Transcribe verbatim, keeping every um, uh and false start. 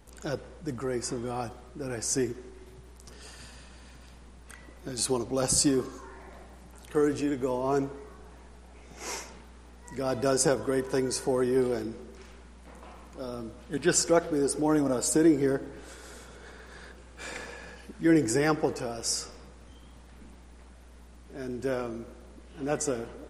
at the grace of God that I see. I just want to bless you, encourage you to go on. God does have great things for you, and um, it just struck me this morning when I was sitting here. You're an example to us, and um, and that's a